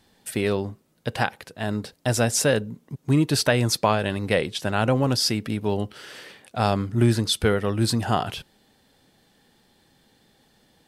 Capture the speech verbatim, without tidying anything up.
feel attacked. And as I said, we need to stay inspired and engaged. And I don't want to see people um, losing spirit or losing heart.